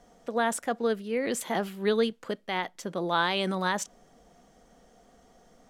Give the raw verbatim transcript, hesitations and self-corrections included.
the last couple of years have really put that to the lie in the last